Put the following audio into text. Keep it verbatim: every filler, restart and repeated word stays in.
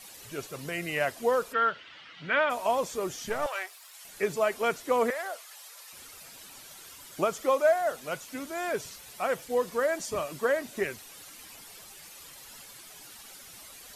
just a maniac worker. Now also Shelley is like, let's go here. Let's go there. Let's do this. I have four grandson, grandkids.